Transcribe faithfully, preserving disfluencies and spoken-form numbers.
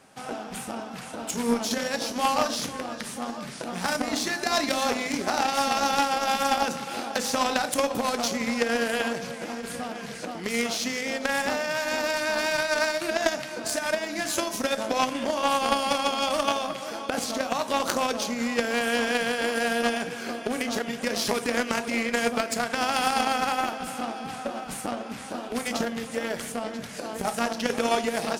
تو چشماش همیشه دریایی هست، اصالت و پاکیه میشینه سر یه سفره با ما، بس که آقا خاکیه، اونی که میگه شده مدینه وطنم، اونی که میگه فقط گدای